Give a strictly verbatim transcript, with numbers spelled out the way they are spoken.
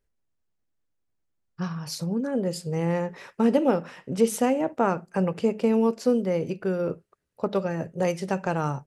ああ、そうなんですね。ま、でも、実際やっぱ、あの、経験を積んでいくことが大事だから